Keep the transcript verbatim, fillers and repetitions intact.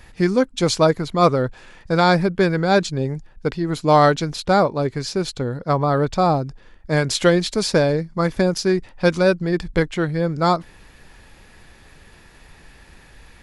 He looked just like his mother, and I had been imagining that he was large and stout like his sister, Elmira Todd, and, strange to say, my fancy had led me to picture him not